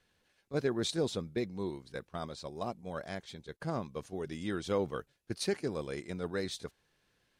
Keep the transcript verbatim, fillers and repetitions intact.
But there were still some big moves that promise a lot more action to come before the year's over, particularly in the race to